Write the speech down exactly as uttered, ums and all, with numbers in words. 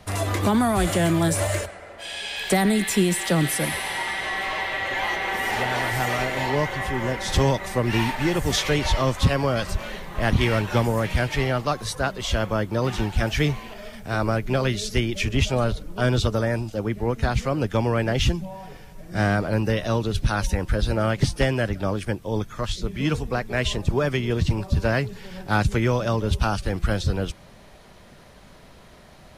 Pomeroy journalist Danny Tierce Johnson. Yeah, hello and welcome to Let's Talk from the beautiful streets of Tamworth out here on Gomeroi country. And I'd like to start the show by acknowledging country. Um, I acknowledge the traditional owners of the land that we broadcast from, the Gomeroi Nation, um, and their elders past and present. And I extend that acknowledgement all across the beautiful Black Nation to whoever you're listening today, uh, for your elders past and present as well.